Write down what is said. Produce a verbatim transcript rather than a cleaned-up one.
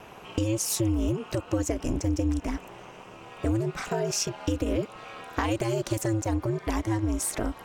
일순인 독보자 갱전제입니다. 오는 팔월 십일일 아이다의 개선 장군 라다메스로